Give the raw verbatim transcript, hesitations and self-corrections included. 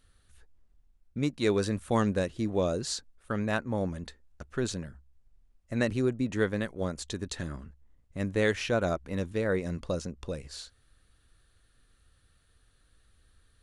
Mitya was informed that he was, from that moment, a prisoner, and that he would be driven at once to the town, and there shut up in a very unpleasant place.